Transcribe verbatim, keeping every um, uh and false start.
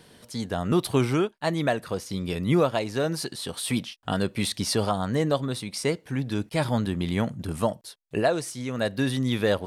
d'un autre jeu, Animal Crossing New Horizons sur Switch. Un opus qui sera un énorme succès, plus de quarante-deux millions de ventes. Là aussi, on a deux univers